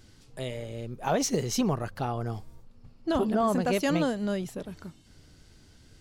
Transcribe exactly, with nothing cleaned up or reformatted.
Eh, a veces decimos rascado, ¿no? No, la no, presentación quedé, me... no, no dice rascado.